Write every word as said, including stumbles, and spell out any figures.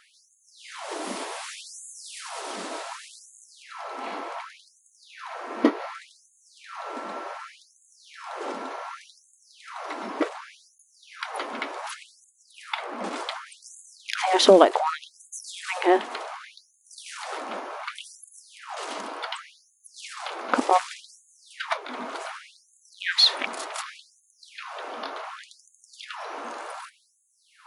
I saw like one finger. Come on. Yes.